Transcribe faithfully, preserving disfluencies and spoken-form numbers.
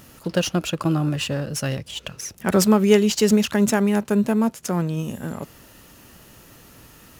skuteczne, przekonamy się za jakiś czas. A rozmawialiście z mieszkańcami na ten temat? Co oni o